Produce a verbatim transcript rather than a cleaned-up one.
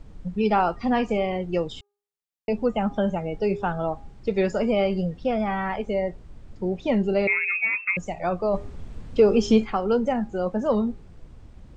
遇到看到一些有趣，会互相分享给对方咯。就比如说一些影片呀、一些图片之类的分享，然后过后就一起讨论这样子哦。可是我们